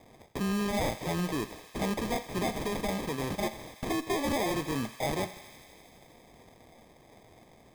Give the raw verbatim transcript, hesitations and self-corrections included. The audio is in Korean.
국민의 연구, 정치적 불확실성 속에서 승패를 오르긴 어렵